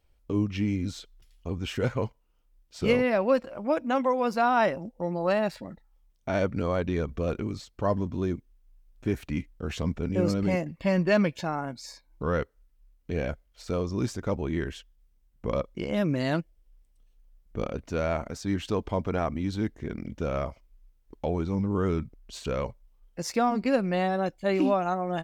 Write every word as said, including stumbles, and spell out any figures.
O Gs of the show. So yeah, what what number was I on the last one? I have no idea, but it was probably fifty or something. You it know was what I mean? Pan- pandemic times. Right. Yeah. So it was at least a couple of years. But yeah, man. But uh, I see you're still pumping out music and uh, always on the road. So it's going good, man. I tell you what, I don't know